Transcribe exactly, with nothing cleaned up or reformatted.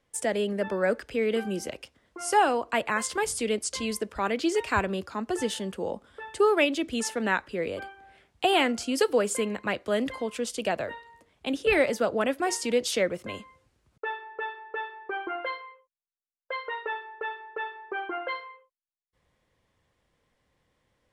studying the Baroque period of music. So, I asked my students to use the Prodigy's Academy composition tool to arrange a piece from that period, and to use a voicing that might blend cultures together. And here is what one of my students shared with me.